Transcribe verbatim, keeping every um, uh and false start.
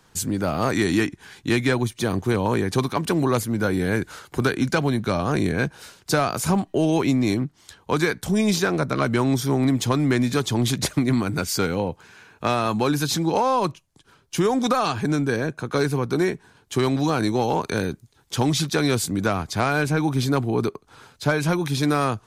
있습니다. 예, 예, 얘기하고 싶지 않고요. 예, 저도 깜짝 놀랐습니다. 예, 보다 읽다 보니까 예. 자, 삼오오이 님 어제 통인시장 갔다가 명수홍님 전 매니저 정 실장님 만났어요. 아, 멀리서 친구 어 조영구다 했는데 가까이서 봤더니 조영구가 아니고 예, 정 실장이었습니다. 잘 살고 계시나 보다 잘 살고 계시나